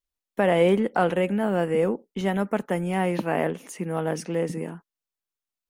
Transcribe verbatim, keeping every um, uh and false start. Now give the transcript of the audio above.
Per a ell el Regne de Déu ja no pertanyia a Israel sinó a l'Església.